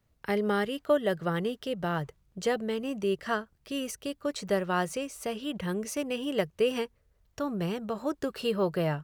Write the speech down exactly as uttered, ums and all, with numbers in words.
अलमारी को लगवाने के बाद जब मैंने देखा कि इसके कुछ दरवाजे सही ढंग से नहीं लगते हैं तो मैं बहुत दुखी हो गया।